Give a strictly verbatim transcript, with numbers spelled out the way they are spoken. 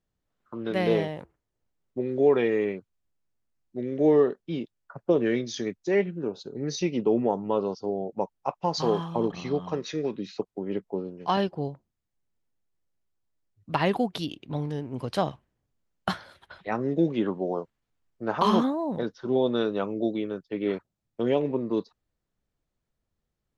갔는데 네. 몽골에 몽골이 갔던 여행지 중에 제일 힘들었어요. 음식이 너무 안 맞아서 막 아파서 바로 귀국한 아, 친구도 있었고 이랬거든요. 아이고. 말고기 먹는 거죠? 양고기를 먹어요. 근데 한국에 아, 들어오는 양고기는 되게 영양분도